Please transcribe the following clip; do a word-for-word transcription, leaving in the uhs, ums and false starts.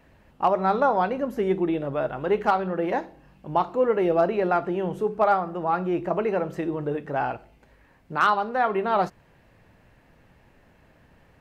அவர் நல்ல வணிகம் செய்யக்கூடிய நபர். அமெரிக்காவினுடைய மக்களுடைய வரி எல்லாத்தையும் சூப்பராக வந்து வாங்கி கபலீகரம் செய்து கொண்டிருக்கிறார். நான் வந்தேன் அப்படின்னா